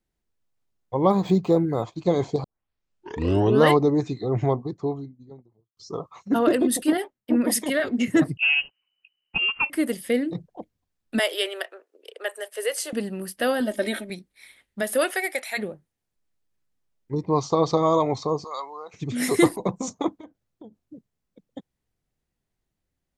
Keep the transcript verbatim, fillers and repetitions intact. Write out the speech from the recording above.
والله في كام في كام افيه. والله والله. هو ده بيتك، امال بيت هوفي دي جامده فشخ الصراحه. هو المشكلة المشكلة بجد فكرة الفيلم ما يعني ما, ما تنفذتش بالمستوى اللي تليق بيه، بس هو الفكرة كانت حلوة. ميت مصاصه على مصاصه ابو غالي بتتواصل.